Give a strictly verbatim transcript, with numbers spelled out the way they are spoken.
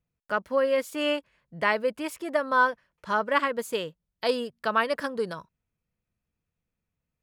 ꯀꯐꯣꯏ ꯑꯁꯤ ꯗꯥꯏꯕꯦꯇꯤꯁꯀꯤꯗꯃꯛ ꯐꯕ꯭ꯔꯥ ꯍꯥꯏꯕꯁꯦ ꯑꯩ ꯀꯃꯥꯏꯅ ꯈꯪꯗꯣꯏꯅꯣ?